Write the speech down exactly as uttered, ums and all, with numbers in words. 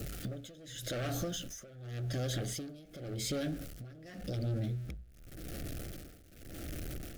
Muchos de sus trabajos fueron adaptados al cine, televisión, manga y anime.